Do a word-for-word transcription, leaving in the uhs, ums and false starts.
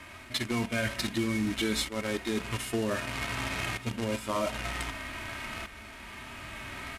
to go back to doing just what I did before, the boy thought.